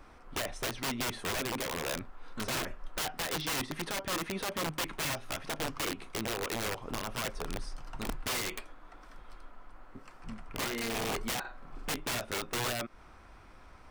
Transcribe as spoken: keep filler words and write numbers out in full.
Yes, that's really useful. I didn't get one of them. Okay. So that, that is used. If you type in, if you type in Big Bertha, if you type in Big in your in your life items, Big. Big. Yeah. Big Bertha. The um,